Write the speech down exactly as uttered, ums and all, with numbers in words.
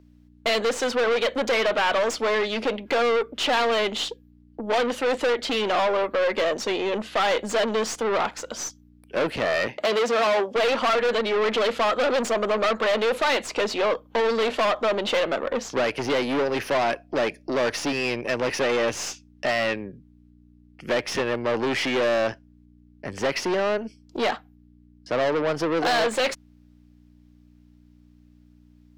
And this is where we get the data battles, where you can go challenge one through thirteen all over again, so you can fight Xemnas through Roxas. Okay. And these are all way harder than you originally fought them, and some of them are brand new fights, because you only fought them in Chain of Memories. Right, because, yeah, you only fought, like, Larxene and Lexaeus and Vexen and Marluxia and Zexion? Yeah. Is that all the ones that were there? Uh, Zex-